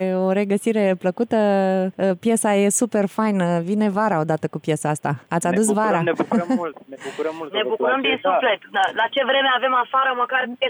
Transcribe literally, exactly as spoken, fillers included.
O regăsire plăcută. Piesa e super faină. Vine vara odată cu piesa asta. Ați adus ne bucurăm, vara. Ne bucurăm mult. Ne bucurăm mult. Ne bucurăm din suflet. Da. La ce vreme avem afară, măcar piesa